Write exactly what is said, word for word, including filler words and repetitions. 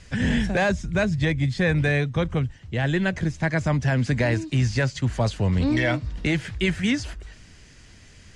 that's that's Jackie Chan, the God called. Yeah, Lena Chris Tucker sometimes, guys, he's just too fast for me. Yeah. If if he's